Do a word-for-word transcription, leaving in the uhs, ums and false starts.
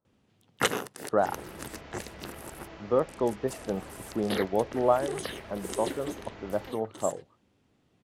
Graph. Vertical distance between the waterline and the bottom of the vessel hull.